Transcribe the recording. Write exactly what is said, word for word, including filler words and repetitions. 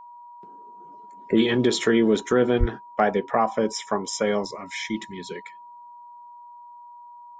The industry was driven by the profits from sales of sheet music.